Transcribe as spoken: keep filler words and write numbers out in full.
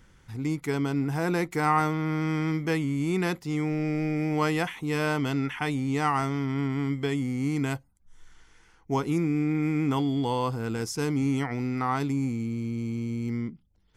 يهلك من هلك عن بينة ويحيى من حي عن بينة وإن الله لسميع عليم.